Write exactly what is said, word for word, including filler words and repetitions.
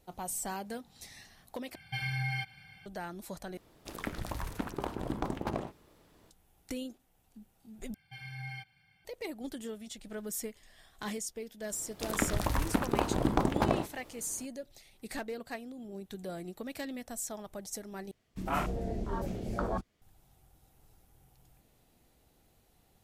passada. Como é que ajudar no fortalecimento? Tem tem pergunta de ouvinte aqui para você a respeito dessa situação, principalmente unha enfraquecida e cabelo caindo muito, Dani. Como é que a alimentação ela pode ser uma linha?